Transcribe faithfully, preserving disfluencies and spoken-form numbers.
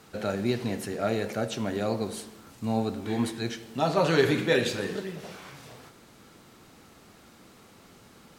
Tā ir vietniece Aija Tačama, Jelgavas novada domas priekš. Nāc, nāc, jau fiks pēris tajā.